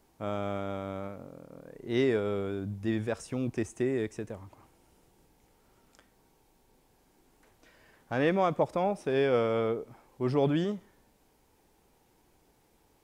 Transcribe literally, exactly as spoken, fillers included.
euh, et euh, des versions testées, et cetera, quoi. Un élément important, c'est euh, aujourd'hui,